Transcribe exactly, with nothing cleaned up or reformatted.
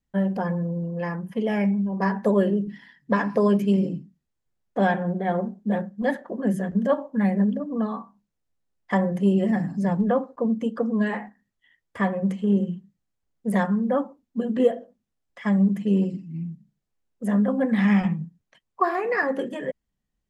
Tôi toàn làm freelance. Bạn tôi bạn tôi thì toàn đều đều nhất cũng là giám đốc này giám đốc nọ. Thằng thì hả, giám đốc công ty công nghệ, thằng thì giám đốc bưu điện, thằng thì giám đốc ngân hàng. Quái nào tự nhiên lại